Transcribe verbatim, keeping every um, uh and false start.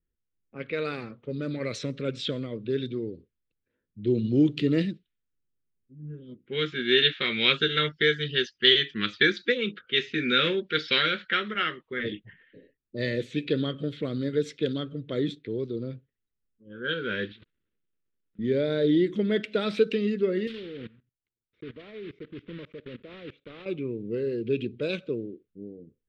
aquela comemoração tradicional dele do, do M U C, né? A pose dele famosa ele não fez em respeito, mas fez bem, porque senão o pessoal ia ficar bravo com ele. É, se queimar com o Flamengo é se queimar com o país todo, né? É verdade. E aí, como é que tá? Você tem ido aí no... Você vai, você costuma frequentar estádio, ver, ver de perto o, o,